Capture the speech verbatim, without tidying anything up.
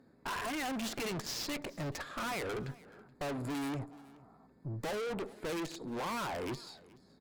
I am just getting sick and tired of the bold-faced lies